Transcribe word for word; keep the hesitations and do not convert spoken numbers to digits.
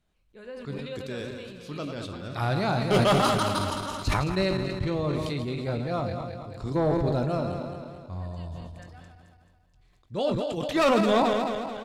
여자들 그, 그때 술 담배 하셨나요? 아니요, 아니요. 아니, 장래 목표 이렇게 얘기하면 그거보다는 어, 너, 너 어떻게 알았냐?